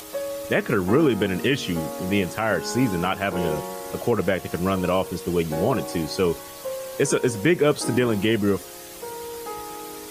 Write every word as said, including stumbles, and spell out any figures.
that could have really been an issue in the entire season, not having a, a quarterback that could run that offense the way you wanted to. So it's a, it's big ups to Dillon Gabriel.